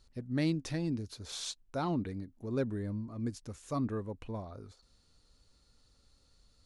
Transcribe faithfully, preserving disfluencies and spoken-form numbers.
It maintained its astounding equilibrium amidst the thunder of applause.